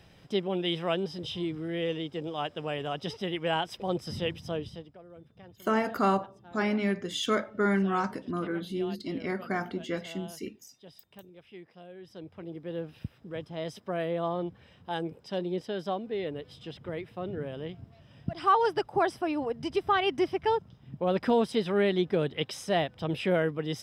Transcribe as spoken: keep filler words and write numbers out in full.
Did one of these runs and she really didn't like the way that I just did it without sponsorship, so she said you've got to run for cancer. Thiokol pioneered the short burn so rocket motors used in aircraft ejection uh, seats. Just cutting a few clothes and putting a bit of red hairspray on and turning into a zombie, and it's just great fun really. But how was the course for you? Did you find it difficult? Well, the course is really good, except I'm sure everybody's